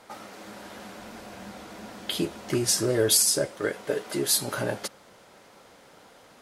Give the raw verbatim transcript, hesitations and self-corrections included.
keep these layers separate, but do some kind of